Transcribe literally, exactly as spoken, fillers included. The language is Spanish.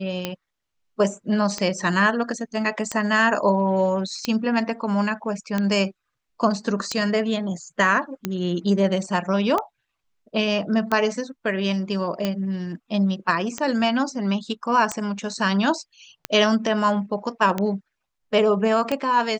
eh, pues no sé, sanar lo que se tenga que sanar o simplemente como una cuestión de construcción de bienestar y, y de desarrollo. Eh, me parece súper bien, digo, en, en mi país, al menos en México, hace muchos años, era un tema un poco tabú, pero veo que cada vez